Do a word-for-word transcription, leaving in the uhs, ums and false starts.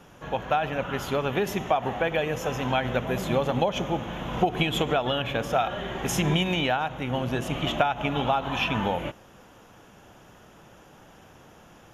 Reportagem da Preciosa, vê se Pablo pega aí essas imagens da Preciosa, mostra um pouquinho sobre a lancha, essa, esse mini iate, vamos dizer assim, que está aqui no Lago do Xingó.